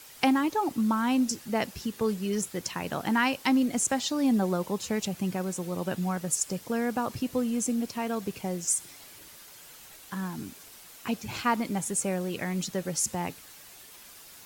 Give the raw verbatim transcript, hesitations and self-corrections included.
And I don't mind that people use the title. And I, I mean, especially in the local church, I think I was a little bit more of a stickler about people using the title because um, I hadn't necessarily earned the respect